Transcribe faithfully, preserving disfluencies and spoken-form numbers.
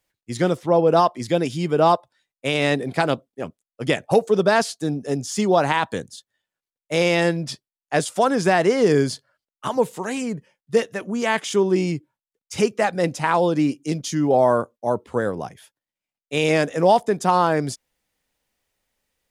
He's going to throw it up. He's going to heave it up and, and kind of, you know, again, hope for the best and, and see what happens. And as fun as that is, I'm afraid that, that we actually take that mentality into our, our prayer life. And, and oftentimes